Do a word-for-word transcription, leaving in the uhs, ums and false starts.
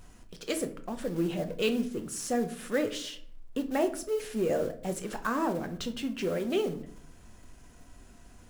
It isn't often we have anything so fresh. It makes me feel as if I wanted to join in.